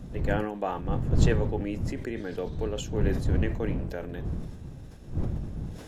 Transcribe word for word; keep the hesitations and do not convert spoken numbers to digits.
L'americano Obama faceva comizi prima e dopo la sua elezione con Internet.